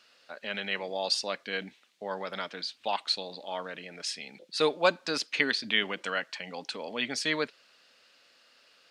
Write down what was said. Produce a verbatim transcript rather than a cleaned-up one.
and enable walls selected, or whether or not there's voxels already in the scene. So what does Pierce do with the rectangle tool? Well, you can see with